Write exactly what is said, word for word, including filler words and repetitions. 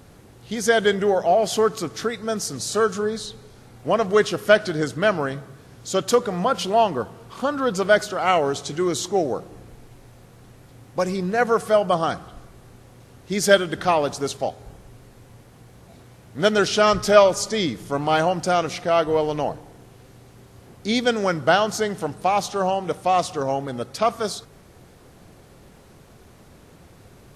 He's had to endure all sorts of treatments and surgeries, one of which affected his memory, so it took him much longer, hundreds of extra hours to do his schoolwork. But he never fell behind. He's headed to college this fall. And then there's Chantel Steve from my hometown of Chicago, Illinois. Even when bouncing from foster home to foster home in the toughest